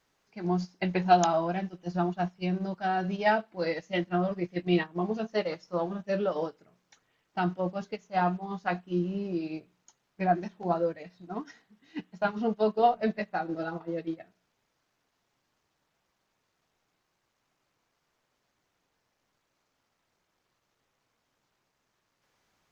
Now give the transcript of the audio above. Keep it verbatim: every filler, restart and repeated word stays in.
que hemos empezado ahora, entonces vamos haciendo cada día, pues el entrenador dice, mira, vamos a hacer esto, vamos a hacer lo otro. Tampoco es que seamos aquí grandes jugadores, ¿no? Estamos un poco empezando la mayoría.